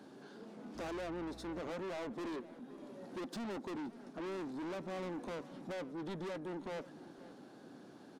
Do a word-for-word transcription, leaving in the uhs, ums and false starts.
ताले आम निश्चिंत भाव एठी नक जिलापाल डीडीआरडी